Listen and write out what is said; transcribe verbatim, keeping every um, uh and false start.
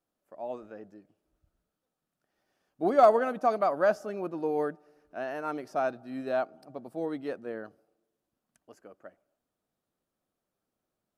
for all that they do. But we are, we're going to be talking about wrestling with the Lord, and I'm excited to do that. But before we get there, let's go pray.